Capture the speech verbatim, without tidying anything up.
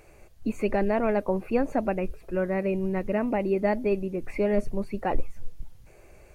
y se ganaron la confianza para explorar en una gran variedad de direcciones musicales.